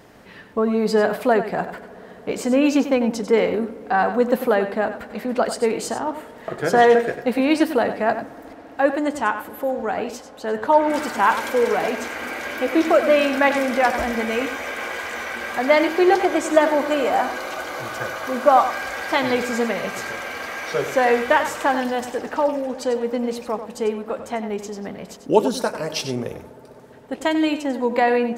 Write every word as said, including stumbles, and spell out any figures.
We'll use a flow cup. It's an easy thing to do uh, with the flow cup if you'd like to do it yourself. Okay, so let's check it. If you use a flow cup, open the tap for full rate, so the cold water tap, full rate. If we put the measuring jug underneath, and then if we look at this level here, we've got ten litres a minute. So, so that's telling us that the cold water within this property, we've got ten litres a minute. What does that actually mean? The ten litres will go into